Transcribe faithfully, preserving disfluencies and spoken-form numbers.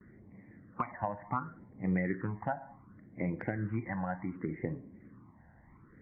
White House Park, American Club, and Kranji M R T Station.